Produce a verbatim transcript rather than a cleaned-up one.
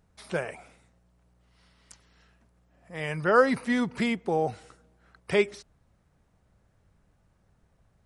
thing. And very few people take